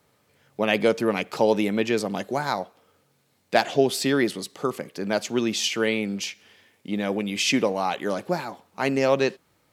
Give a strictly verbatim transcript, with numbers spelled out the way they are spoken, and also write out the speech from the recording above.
When I go through and I cull the images, I'm like, wow, that whole series was perfect. And that's really strange. You know, when you shoot a lot, you're like, wow, I nailed it.